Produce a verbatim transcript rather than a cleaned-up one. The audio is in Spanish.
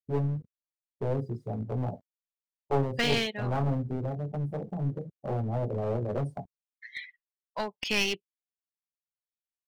quién, qué decisión tomar. Puede ser Pero, una mentira reconfortante o una verdad dolorosa. ok,